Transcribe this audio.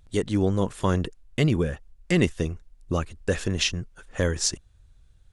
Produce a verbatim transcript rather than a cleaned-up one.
yet you will not find anywhere anything like a definition of heresy.